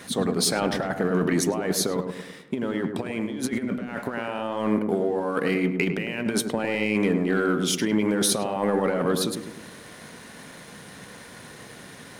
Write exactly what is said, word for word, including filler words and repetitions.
sort of the soundtrack of everybody's life. So, you know, you're playing music in the background, or a, a band is playing and you're streaming their song or whatever. So it's